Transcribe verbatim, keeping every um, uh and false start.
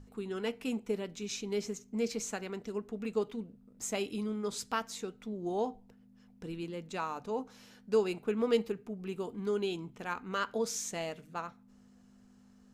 Qui non è che interagisci necess- necessariamente col pubblico, tu sei in uno spazio tuo privilegiato dove in quel momento il pubblico non entra ma osserva.